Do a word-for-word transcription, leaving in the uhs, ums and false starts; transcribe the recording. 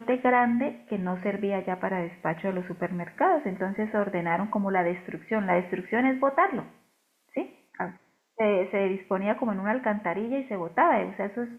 grande que no servía ya para despacho de los supermercados, entonces ordenaron como la destrucción. La destrucción es botarlo, ¿sí? Se, se disponía como en una alcantarilla y se botaba, o sea, eso es